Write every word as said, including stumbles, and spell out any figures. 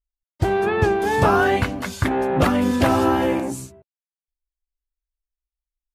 Buying, buying toys.